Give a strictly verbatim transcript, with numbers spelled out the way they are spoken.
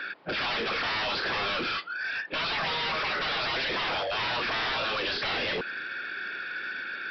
I felt like the fall was kind of, it wasn't really a front run, it was actually kind of a long fall, and we just got hit.